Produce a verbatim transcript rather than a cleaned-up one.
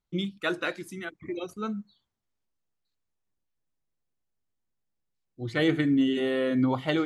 صيني؟ كلت اكل صيني قبل كده اصلا؟ وشايف ان انه حلو